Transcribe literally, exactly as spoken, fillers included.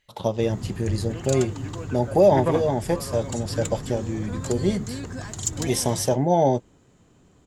travailler un petit peu les employés. Donc ouais, en vrai, en fait, ça a commencé à partir du, du Covid. Et sincèrement,